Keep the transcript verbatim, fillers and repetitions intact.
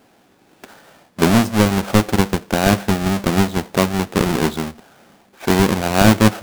بالنسبة لفترة التعافي من تمزق طبلة الأذن، في العادة